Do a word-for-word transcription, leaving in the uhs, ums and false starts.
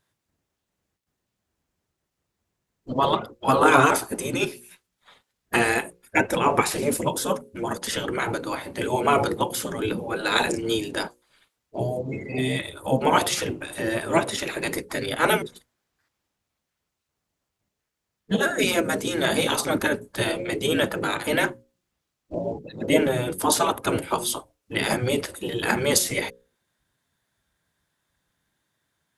والله والله عارف اديني. آه قعدت الاربع سنين في الاقصر، ما رحتش غير معبد واحد اللي هو معبد الاقصر اللي هو اللي على النيل ده. و- وما رحتش ال- آه، رحتش الحاجات التانية انا. لا، هي مدينة، هي اصلا كانت مدينة تبع هنا، وبعدين انفصلت كمحافظة لأهمية للأهمية السياحية.